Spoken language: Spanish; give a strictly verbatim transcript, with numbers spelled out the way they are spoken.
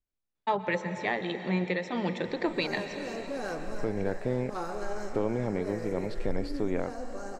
o presencial y me interesó mucho. ¿Tú qué opinas? Pues mira que todos mis amigos, digamos que han estudiado,